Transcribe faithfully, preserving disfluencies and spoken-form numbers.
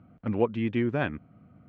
And what do you do then?